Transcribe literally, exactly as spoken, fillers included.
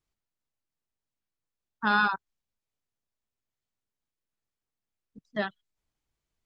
हाँ। अच्छा।